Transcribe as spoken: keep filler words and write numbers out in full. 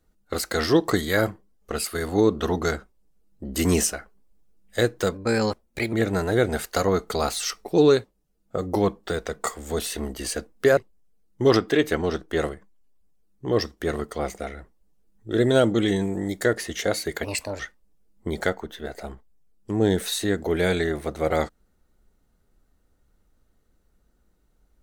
Расскажу-ка я про своего друга Дениса. Это был примерно, наверное, второй класс школы. Год это к восемьдесят пятый. Может, третий, а может, первый. Может, первый класс даже. Времена были не как сейчас, и, конечно же, не как у тебя там. Мы все гуляли во дворах